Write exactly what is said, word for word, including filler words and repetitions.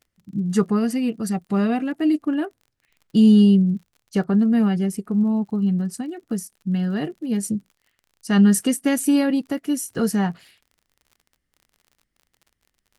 yo puedo seguir, o sea, puedo ver la película y ya cuando me vaya así como cogiendo el sueño, pues me duermo y así. O sea, no es que esté así ahorita que, es- o sea,